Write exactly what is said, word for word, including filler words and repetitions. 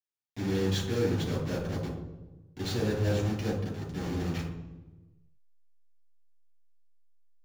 You may have spilled yourself that time. The Senate has rejected the nomination.